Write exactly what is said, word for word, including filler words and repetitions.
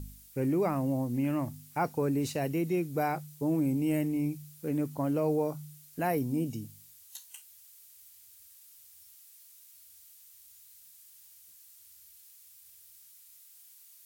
pẹ̀lú àwọn mìíràn. A kò lè ṣàdédé gba ohun ìní ẹni ẹnìkan lọ́wọ́ láì nídìí.